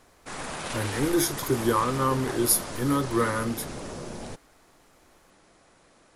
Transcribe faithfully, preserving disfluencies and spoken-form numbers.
Ein englischer Trivialname ist "Inner Grand".